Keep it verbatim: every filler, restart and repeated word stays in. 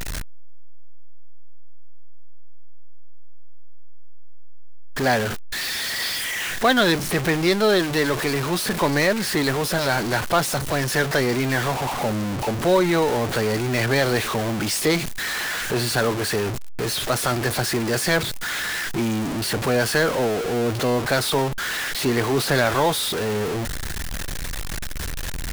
Claro. Bueno, de, dependiendo de, de lo que les guste comer, si les gustan la, las pastas, pueden ser tallarines rojos con, con pollo o tallarines verdes con un bistec. Eso es algo que se, es bastante fácil de hacer y, y se puede hacer. O, o en todo caso, si les gusta el arroz, eh,